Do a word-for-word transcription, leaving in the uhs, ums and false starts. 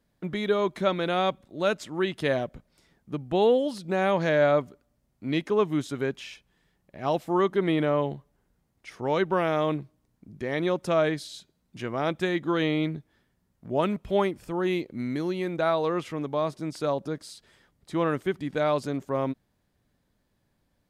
Beto coming up. Let's recap. The Bulls now have Nikola Vucevic, Al-Farouq Amino, Troy Brown, Daniel Tice, Javonte Green, one point three million dollars from the Boston Celtics, two hundred fifty thousand dollars from